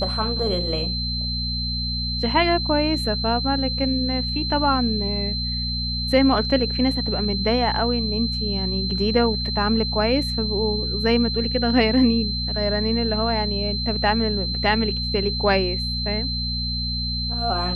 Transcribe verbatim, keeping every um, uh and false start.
الحمد لله. دي حاجة كويسة، فاهمة؟ لكن في طبعا آه، زي ما قلت لك، في ناس هتبقى متضايقة قوي ان انتي يعني جديدة وبتتعاملي كويس، فبقوا زي ما تقولي كده غيرانين غيرانين، اللي هو يعني انت بتعامل بتعامل كتير ليه كويس، فاهم؟ اه